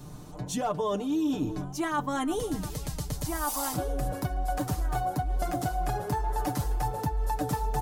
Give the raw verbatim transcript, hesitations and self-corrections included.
جوانی جوانی جوانی